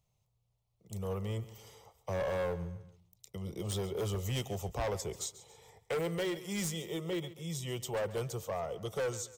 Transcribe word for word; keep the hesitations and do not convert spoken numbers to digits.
You know what I mean? Uh, um, it was it was a, it was a vehicle for politics, and it made easy. It made it easier to identify because